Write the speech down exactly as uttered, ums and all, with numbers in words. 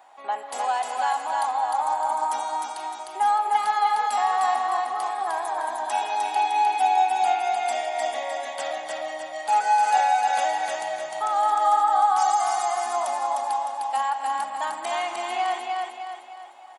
มันปวดกระหม่อมน้องน้ำตาพอแล้วกับตำแหน่ง